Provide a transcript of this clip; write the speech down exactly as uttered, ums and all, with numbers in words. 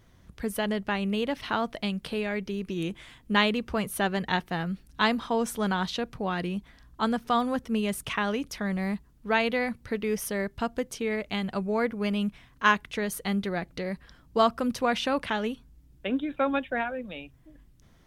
presented by Native Health and K R D B ninety point seven F M. I'm host Lanasha Pawadi. On the phone with me is Callie Turner, writer, producer, puppeteer, and award-winning actress and director. Welcome to our show, Callie. Thank you so much for having me.